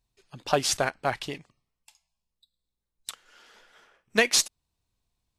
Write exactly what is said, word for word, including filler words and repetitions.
and paste that back in. Next,